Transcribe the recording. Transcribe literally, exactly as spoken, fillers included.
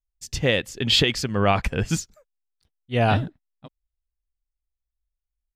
tits and shake some maracas. Yeah.